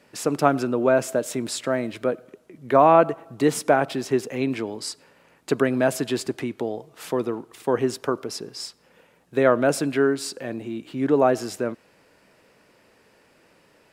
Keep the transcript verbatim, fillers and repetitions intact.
Sometimes in the West that seems strange, but God dispatches his angels to bring messages to people for the for his purposes. They are messengers, and he, he utilizes them.